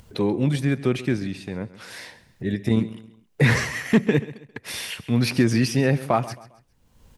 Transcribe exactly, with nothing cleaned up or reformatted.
Um dos diretores que existem, né? Ele tem. Um dos que existem é fato.